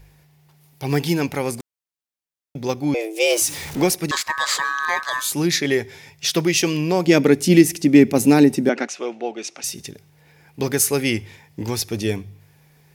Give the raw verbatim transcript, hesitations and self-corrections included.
Помоги нам провозгласить благую весть. Господи, чтобы еще многие услышали, и чтобы еще многие обратились к Тебе и познали Тебя как своего Бога и Спасителя. Благослови, Господи,